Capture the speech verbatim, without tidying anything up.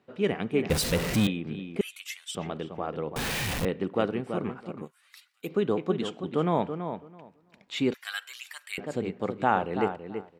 capire anche gli aspetti critici, insomma, del quadro, eh, del quadro informatico, e poi dopo discutono circa la delicatezza di portare le